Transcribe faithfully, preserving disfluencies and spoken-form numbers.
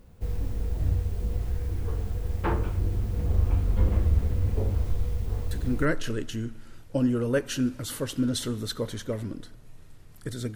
To congratulate you on your election as First Minister of the Scottish Government. It is a